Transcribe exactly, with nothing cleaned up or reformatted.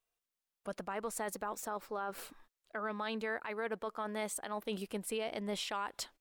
what the Bible says about self-love. A reminder, I wrote a book on this. I don't think you can see it in this shot,